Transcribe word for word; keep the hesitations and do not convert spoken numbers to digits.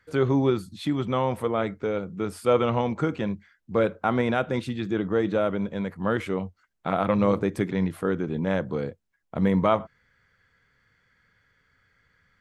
who was she was known for like the the Southern home cooking, but I mean I think she just did a great job in in the commercial. I, I don't know if they took it any further than that, but I mean by